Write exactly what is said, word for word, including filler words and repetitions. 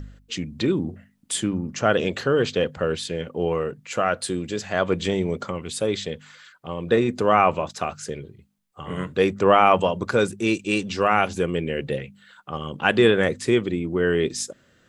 you do to try to encourage that person or try to just have a genuine conversation, um, they thrive off toxicity. Um, mm-hmm. They thrive off because it, it drives them in their day. Um, I did an activity where it's